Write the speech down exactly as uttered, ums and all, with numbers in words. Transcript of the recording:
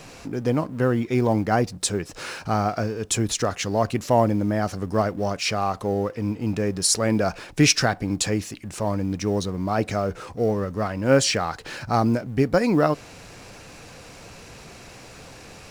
They're not very elongated tooth, uh, a, a tooth structure like you'd find in the mouth of a great white shark, or in, indeed the slender fish trapping teeth that you'd find in the jaws of a mako or a grey nurse shark. Um, being relatively